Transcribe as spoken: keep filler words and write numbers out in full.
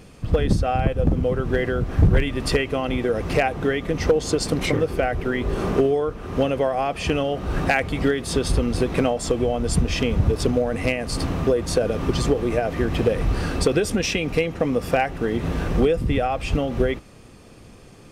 play side of the motor grader, ready to take on either a cat grade control system from sure. the factory or one of our optional AccuGrade systems that can also go on this machine. That's a more enhanced blade setup, which is what we have here today. So this machine came from the factory with the optional grade